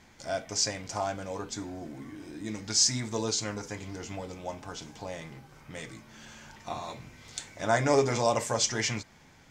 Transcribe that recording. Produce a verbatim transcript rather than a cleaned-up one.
at the same time in order to, you know, deceive the listener into thinking there's more than one person playing, maybe. Um, and I know that there's a lot of frustrations